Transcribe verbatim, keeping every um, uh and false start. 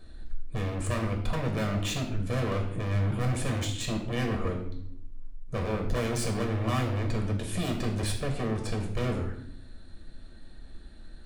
in front of a tumble-down cheap villa in an unfinished cheap neighborhood, the whole place a living monument of the defeat of the speculative builder.